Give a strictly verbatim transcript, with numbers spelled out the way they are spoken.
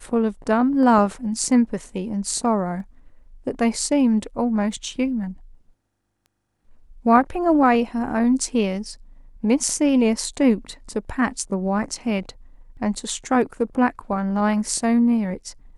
full of dumb love and sympathy and sorrow, that they seemed almost human. Wiping away her own tears, Miss Celia stooped to pat the white head, and to stroke the black one lying so near it,